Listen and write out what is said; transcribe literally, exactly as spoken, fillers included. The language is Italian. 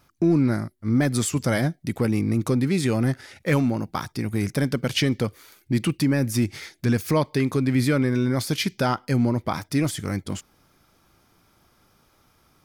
un mezzo su tre di quelli in condivisione è un monopattino, quindi il trenta per cento di tutti i mezzi delle flotte in condivisione nelle nostre città è un monopattino, sicuramente un